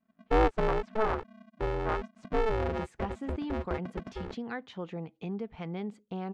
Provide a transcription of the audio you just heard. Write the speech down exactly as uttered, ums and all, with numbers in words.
In Someone's Wrong, Ross Spurrier discusses the importance of teaching our children independence and